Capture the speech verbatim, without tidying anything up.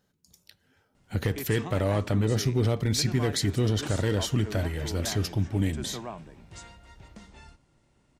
Aquest fet, però, també va suposar el principi d'exitoses carreres solitàries dels seus components.